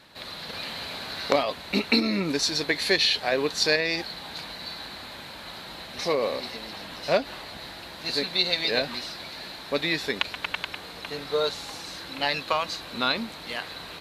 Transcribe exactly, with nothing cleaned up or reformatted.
Well, this is a big fish. I would say. Huh? huh? This will be heavier yeah. than this. What do you think? It goes nine pounds. Nine? Yeah.